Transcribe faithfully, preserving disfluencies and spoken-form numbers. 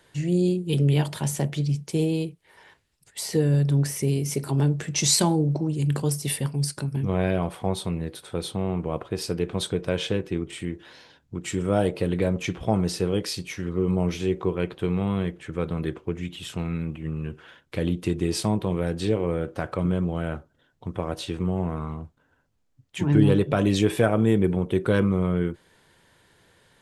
produits et une meilleure traçabilité. Plus, euh, donc c'est c'est quand même plus tu sens au goût, il y a une grosse différence quand même. Ouais, en France, on est de toute façon. Bon, après, ça dépend ce que tu achètes et où tu, où tu vas et quelle gamme tu prends. Mais c'est vrai que si tu veux manger correctement et que tu vas dans des produits qui sont d'une qualité décente, on va dire, euh, t'as quand même, ouais, comparativement, un- tu Ouais, peux y non. aller pas les yeux fermés, mais bon, t'es quand même, euh,